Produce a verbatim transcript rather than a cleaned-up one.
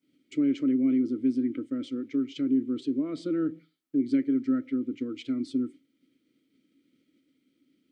twenty twenty-one, he was a visiting professor at Georgetown University Law Center and executive director of the Georgetown Center